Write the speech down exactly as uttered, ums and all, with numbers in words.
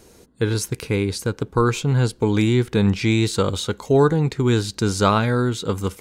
It is the case that the person has believed in Jesus according to his desires of the